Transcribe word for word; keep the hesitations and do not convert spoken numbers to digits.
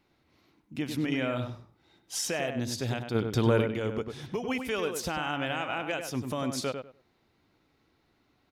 gives me a sadness to have to, to let it go. But, but we feel it's time, and I've, I've got some fun stuff.